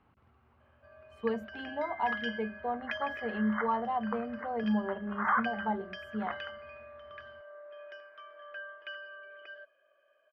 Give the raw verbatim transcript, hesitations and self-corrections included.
Su estilo arquitectónico se encuadra dentro del modernismo valenciano.